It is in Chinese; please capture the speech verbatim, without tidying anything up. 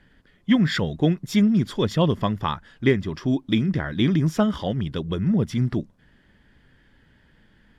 用手工精密错削的方法炼就出 零点零零三毫米的文墨精度。